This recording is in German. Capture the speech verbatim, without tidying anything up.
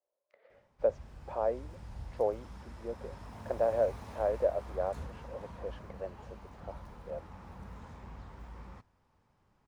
Das Pai-Choi-Gebirge kann daher als Teil der asiatisch-europäischen Grenze betrachtet werden.